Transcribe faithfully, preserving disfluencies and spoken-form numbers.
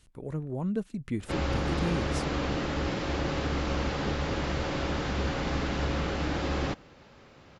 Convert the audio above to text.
But what a wonderfully beautiful book it is.